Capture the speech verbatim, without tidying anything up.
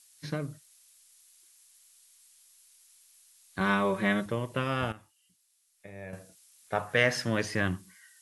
sabe? Ah, o Hamilton tá, tá péssimo esse ano.